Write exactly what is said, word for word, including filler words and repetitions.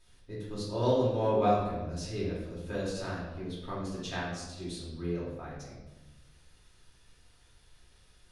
It was all the more welcome as here, for the first time, he was promised a chance to do some real fighting.